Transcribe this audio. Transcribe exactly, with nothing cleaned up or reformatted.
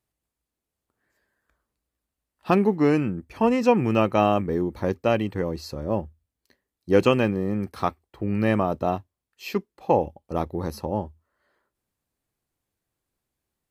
한국은 편의점 문화가 매우 발달이 되어 있어요. 예전에는 각 동네마다 슈퍼라고 해서